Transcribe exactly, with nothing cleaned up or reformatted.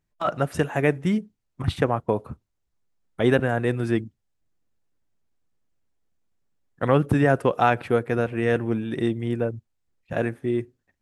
نفس الحاجات دي ماشيه مع كاكا، بعيدا عن انه زج. انا قلت دي هتوقعك شويه كده، الريال والاي ميلان، مش عارف ايه.